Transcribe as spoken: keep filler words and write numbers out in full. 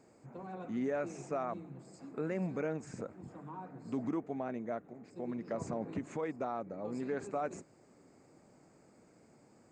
E essa lembrança do Grupo Maringá de Comunicação que foi dada à Universidade